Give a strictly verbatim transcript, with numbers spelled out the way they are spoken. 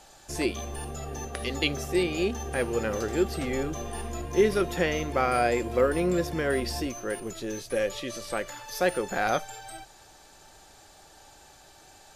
C. Ending C, I will now reveal to you, is obtained by learning Miss Mary's secret, which is that she's a psych psychopath.